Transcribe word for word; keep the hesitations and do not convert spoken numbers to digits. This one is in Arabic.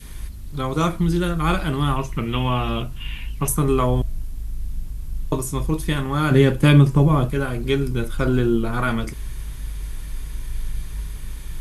لو تعرف مزيل العرق انواع اصلا، اللي هو اصلا لو بس المفروض في انواع اللي هي بتعمل طبقه كده على الجلد تخلي العرق ما